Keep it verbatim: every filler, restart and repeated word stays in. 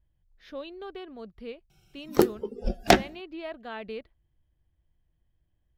সৈন্যদের মধ্যে তিনজন গ্রেনেডিয়ার গার্ডের